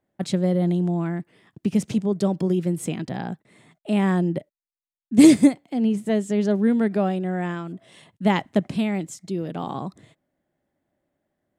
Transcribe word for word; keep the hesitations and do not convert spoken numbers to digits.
much of it anymore because people don't believe in Santa. And and he says there's a rumor going around that the parents do it all.